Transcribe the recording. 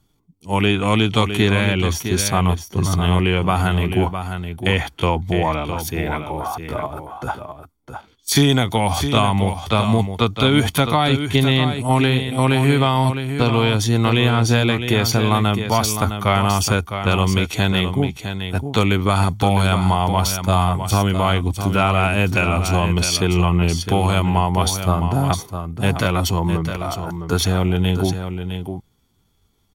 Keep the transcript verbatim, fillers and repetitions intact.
Oli, oli toki reellisesti sanottuna, ne oli jo vähän niin kuin ehtoon puolella siinä kohtaa. Että siinä kohtaa, mutta, mutta että yhtä kaikki niin oli, oli hyvä ottelu ja siinä oli ihan selkeä sellainen vastakkainasettelu, mikä niinku, että oli vähän Pohjanmaa vastaan. Sami vaikutti täällä Etelä-Suomessa silloin, niin Pohjanmaa vastaan tää Etelä-Suomen, että se oli niinku